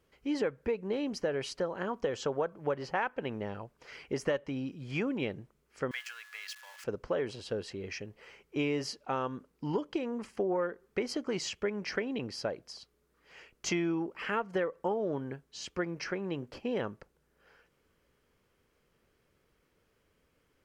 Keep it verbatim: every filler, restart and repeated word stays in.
These are big names that are still out there. So what, what is happening now is that the union for Major League Baseball, for the Players Association, is um, looking for basically spring training sites to have their own spring training camp